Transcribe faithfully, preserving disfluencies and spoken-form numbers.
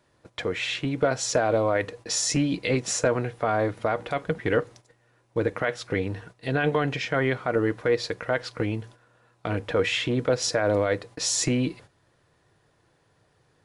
Toshiba Satellite C eight seventy-five laptop computer with a cracked screen, and I'm going to show you how to replace a cracked screen on a Toshiba Satellite C